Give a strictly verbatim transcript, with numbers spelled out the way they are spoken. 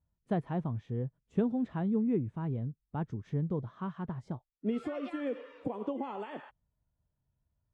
在采访时，全红婵用粤语发言，把主持人逗得哈哈大笑。你说一句广东话来。